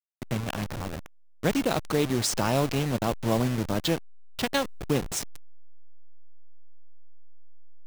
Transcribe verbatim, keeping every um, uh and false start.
icon. Ready to upgrade your style game without blowing your budget? Check out Quiz.